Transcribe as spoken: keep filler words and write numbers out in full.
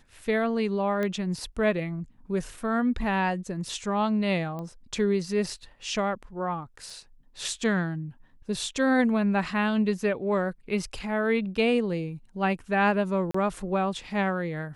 fairly large and spreading, with firm pads and strong nails to resist sharp rocks. Stern. The stern, when the hound is at work, is carried gaily, like that of a rough Welsh Harrier.